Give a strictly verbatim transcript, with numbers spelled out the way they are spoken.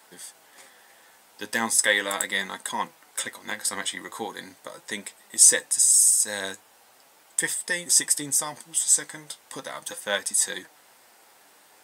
The downscaler, again, I can't click on that because I'm actually recording, but I think it's set to uh, fifteen, sixteen samples per second. Put that up to thirty-two.